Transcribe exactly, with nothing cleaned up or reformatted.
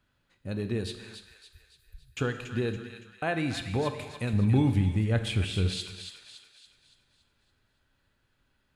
And it is. Trick did Laddie's book and the movie, The Exorcist.